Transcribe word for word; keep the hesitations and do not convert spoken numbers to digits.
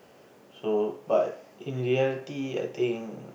so but in reality I think